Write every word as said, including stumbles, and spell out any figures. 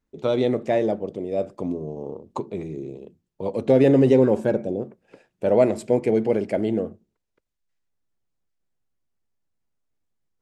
todavía no cae la oportunidad como, co- eh, o, o todavía no me llega una oferta, ¿no? Pero bueno, supongo que voy por el camino.